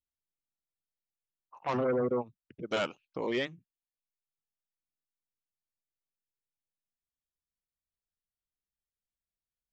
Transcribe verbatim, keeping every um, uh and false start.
Hola, hola, bro. ¿Qué tal? ¿Todo bien?